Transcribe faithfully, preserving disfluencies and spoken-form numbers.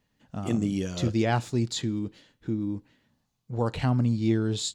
um, in the uh, to the athletes who who work how many years